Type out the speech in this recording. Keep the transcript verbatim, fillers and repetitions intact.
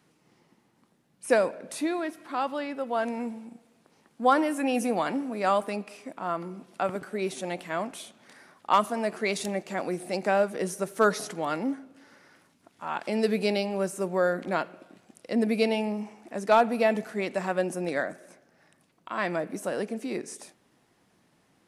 So two is probably the one, one is an easy one. We all think um, of a creation account. Often the creation account we think of is the first one. Uh, in the beginning was the word, not, in the beginning, as God began to create the heavens and the earth. I might be slightly confused.